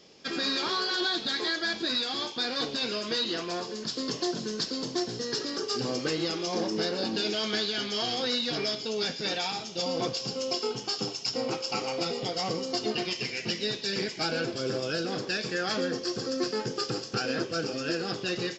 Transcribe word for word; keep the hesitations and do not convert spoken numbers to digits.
Me pidió la fecha que me pidió, pero usted no me llamó. No me llamó, pero usted no me llamó y yo lo estuve esperando. Para el pueblo de los teques, para el pueblo de los teques.